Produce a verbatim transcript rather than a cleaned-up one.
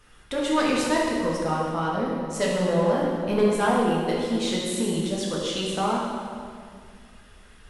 "Don't you want your spectacles, godfather?" said Romola, in anxiety that he should see just what she saw.